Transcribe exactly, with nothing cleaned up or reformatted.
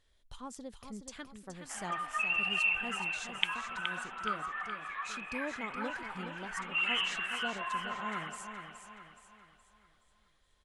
positive contempt for herself that his presence should affect her as it did. She dared not look at him lest her heart should flutter to her eyes.